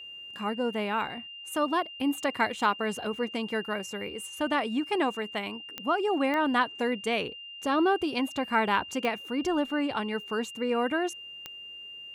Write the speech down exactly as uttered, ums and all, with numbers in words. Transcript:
Cargo they are. So let Instacart shoppers overthink your groceries so that you can overthink what you'll wear on that third date. Download the Instacart app to get free delivery on your first three orders